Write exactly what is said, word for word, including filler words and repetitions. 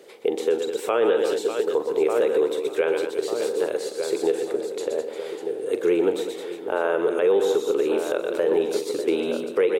In terms of the finances of the company, if they're going to be granted this uh, significant uh, agreement, um, I also believe that there needs to be break